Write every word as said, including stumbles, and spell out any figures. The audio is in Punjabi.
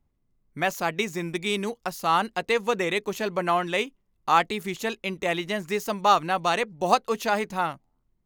ਮੈਂ ਸਾਡੀ ਜ਼ਿੰਦਗੀ ਨੂੰ ਅਸਾਨ ਅਤੇ ਵਧੇਰੇ ਕੁਸ਼ਲ ਬਣਾਉਣ ਲਈ ਆਰਟੀਫਿਸ਼ੀਅਲ ਇੰਟੈਲੀਜੈਂਸ ਦੀ ਸੰਭਾਵਨਾ ਬਾਰੇ ਬਹੁਤ ਉਤਸ਼ਾਹਿਤ ਹਾਂ।